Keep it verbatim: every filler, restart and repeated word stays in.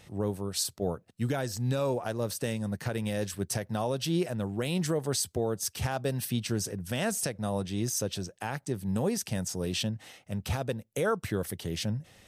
Rover Sport. You guys know I love staying on the cutting edge with technology, and the Range Rover Sport's cabin features advanced technologies such as active noise cancellation and cabin air purification.